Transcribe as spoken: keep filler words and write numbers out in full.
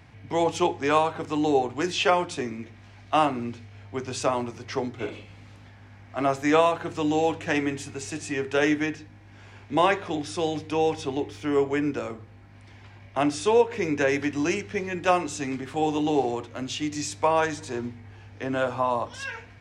brought up the ark of the Lord with shouting and with the sound of the trumpet. And as the ark of the Lord came into the city of David, Michal, Saul's daughter, looked through a window and saw King David leaping and dancing before the Lord, and she despised him in her heart.